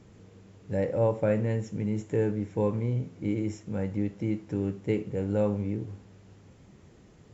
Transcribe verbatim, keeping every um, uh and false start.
like all finance minister before me it is my duty to take the long view